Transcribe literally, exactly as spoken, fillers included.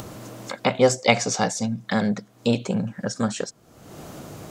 just exercising and eating as much as